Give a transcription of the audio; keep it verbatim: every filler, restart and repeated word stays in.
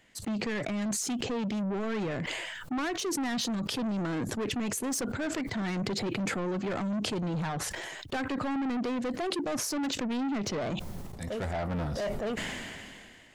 speaker and C K D warrior. March is National Kidney Month, which makes this a perfect time to take control of your own kidney health. Doctor Coleman and David, thank you both so much for being here today. Thanks, Thanks. for having us. Thanks.